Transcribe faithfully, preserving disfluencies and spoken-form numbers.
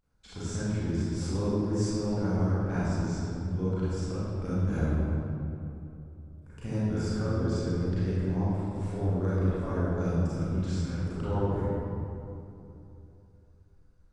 The centuries slowly swung out our passes and looked us up and down. The canvas covers had been taken off the four rapid-fire guns on each side of the doorway.